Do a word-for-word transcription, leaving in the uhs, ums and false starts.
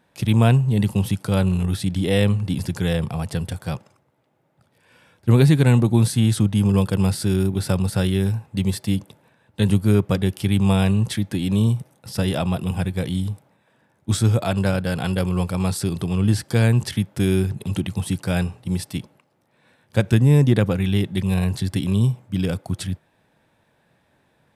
kiriman yang dikongsikan menerusi D M di Instagram Amacam Cakap. Terima kasih kerana berkongsi sudi meluangkan masa bersama saya di Mistik, dan juga pada kiriman cerita ini. Saya amat menghargai usaha anda dan anda meluangkan masa untuk menuliskan cerita untuk dikongsikan di Mistik. Katanya dia dapat relate dengan cerita ini bila aku cerita.